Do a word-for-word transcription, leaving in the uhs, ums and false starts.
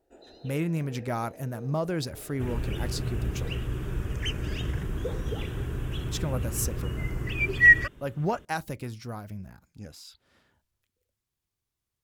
made in the image of God, and that mothers at free will can execute their children. I'm just going to let that sit for a minute. Like, what ethic is driving that? Yes.